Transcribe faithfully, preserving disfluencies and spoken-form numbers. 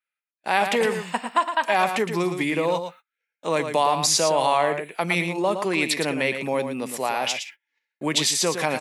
After after Blue Beetle, like bombs so hard. I mean, luckily it's gonna make more than the Flash, which is still kind of